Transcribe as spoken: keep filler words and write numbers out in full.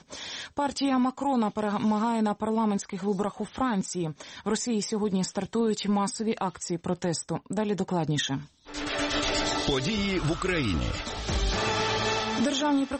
Партія Макрона перемагає на парламентських виборах у Франції. В Росії сьогодні стартують масові акції протесту. Далі докладніше. Події в Україні. Державній